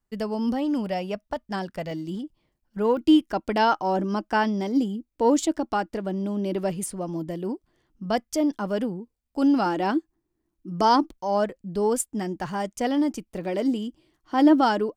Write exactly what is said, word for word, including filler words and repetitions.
ಸಾವಿರದ ಒಂಬೈನೂರ ಎಪ್ಪತ್ತ್ನಾಲ್ಕರಲ್ಲಿ ರೋಟೀ ಕಪ್ಡಾ ಔರ್ ಮಕಾನ್‌ನಲ್ಲಿ ಪೋಷಕ ಪಾತ್ರವನ್ನು ನಿರ್ವಹಿಸುವ ಮೊದಲು, ಬಚ್ಚನ್ ಅವರು ಕುನ್ವಾರಾ, ಬಾಪ್ ಔರ್ ದೋಸ್ತ್ ನಂತಹ ಚಲನಚಿತ್ರಗಳಲ್ಲಿ ಹಲವಾರು